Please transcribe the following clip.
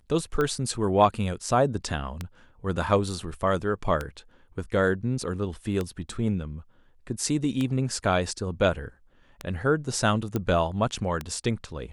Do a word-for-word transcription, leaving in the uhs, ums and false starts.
Those persons who were walking outside the town, where the houses were farther apart, with gardens or little fields between them, could see the evening sky still better, and heard the sound of the bell much more distinctly.